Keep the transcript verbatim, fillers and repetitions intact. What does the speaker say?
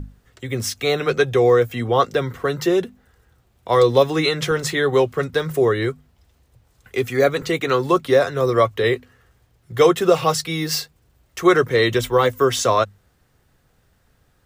You can scan them at the door. If you want them printed, our lovely interns here will print them for you. If you haven't taken a look yet, another update, go to the Huskies Twitter page. That's where I first saw it.